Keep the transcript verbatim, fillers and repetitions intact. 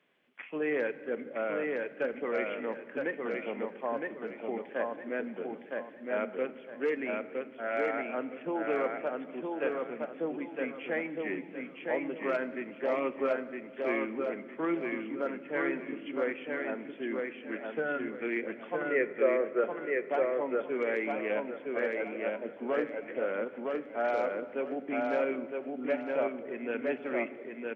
clear, dem- uh, clear declaration uh, of commitment on the part of the quartet members, uh, but really, uh, but really uh, until uh, there are until there are until we see changes on the ground in Gaza to improve the humanitarian situation and to return the economy of Gaza back onto a onto a growth curve, there will be no let up in the misery in the